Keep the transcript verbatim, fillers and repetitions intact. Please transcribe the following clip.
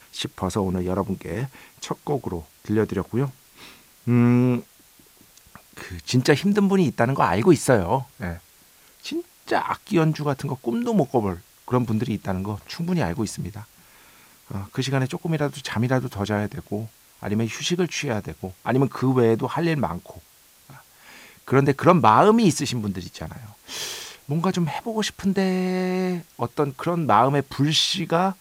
싶어서 오늘 여러분께 첫 곡으로 들려드렸고요. 음, 그 진짜 힘든 분이 있다는 거 알고 있어요. 네. 진짜 악기 연주 같은 거 꿈도 못 꿔볼 그런 분들이 있다는 거 충분히 알고 있습니다. 어, 그 시간에 조금이라도 잠이라도 더 자야 되고, 아니면 휴식을 취해야 되고, 아니면 그 외에도 할 일 많고. 그런데 그런 마음이 있으신 분들 있잖아요. 뭔가 좀 해보고 싶은데 어떤 그런 마음의 불씨가